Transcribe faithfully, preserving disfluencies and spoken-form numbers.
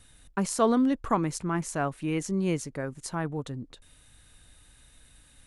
I solemnly promised myself years and years ago that I wouldn't.